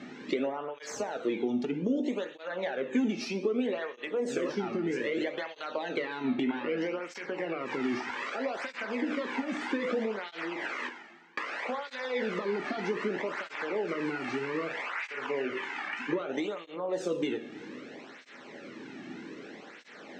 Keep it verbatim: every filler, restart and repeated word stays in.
che non hanno versato i contributi per guadagnare più di cinquemila euro di pensione e gli abbiamo dato anche ampi margini. Allora, senta, mi dica queste comunali, qual è il ballottaggio più importante? Roma, immagino, no? Per voi. Guardi, io non le so dire.